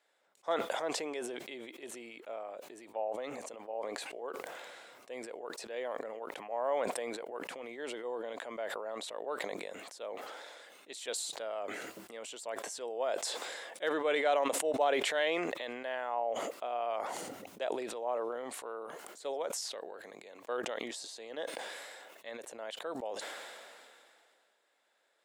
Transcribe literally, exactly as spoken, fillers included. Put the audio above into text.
Hunt, hunting is is uh, is evolving. It's an evolving sport. Things that work today aren't going to work tomorrow, and things that worked twenty years ago are going to come back around and start working again. So it's just uh, you know, it's just like the silhouettes. Everybody got on the full body train, and now uh, that leaves a lot of room for silhouettes to start working again. Birds aren't used to seeing it, and it's a nice curveball.